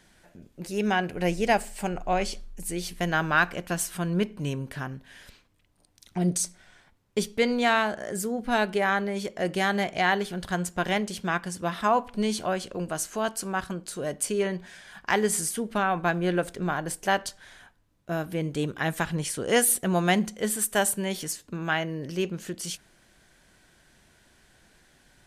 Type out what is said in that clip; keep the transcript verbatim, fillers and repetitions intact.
jemand oder jeder von euch sich, wenn er mag, etwas von mitnehmen kann. Und ich bin ja super gerne, äh, gerne ehrlich und transparent. Ich mag es überhaupt nicht, euch irgendwas vorzumachen, zu erzählen. Alles ist super und bei mir läuft immer alles glatt, äh, wenn dem einfach nicht so ist. Im Moment ist es das nicht. Es, mein Leben fühlt sich